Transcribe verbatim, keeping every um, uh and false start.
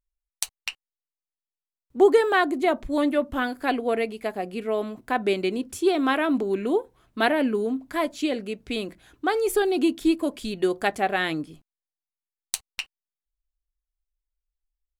Buge mag japuonj opang kaluwore gi kaka girom, ka bende nitie marambulu, maralum kaachiel gi pink, manyiso ni gikiko kido kata rangi.